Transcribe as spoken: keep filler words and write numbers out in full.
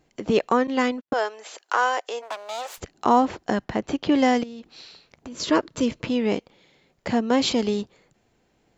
The online firms are in the midst of a particularly disruptive period commercially.